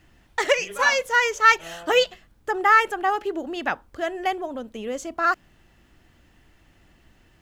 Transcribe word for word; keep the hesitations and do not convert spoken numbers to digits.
ใช่ใช่ใช่เฮ้ยจำได้จำได้ว่าพี่บุ๊กมีแบบเพื่อนเล่นวงดนตรีด้วยใช่ปะ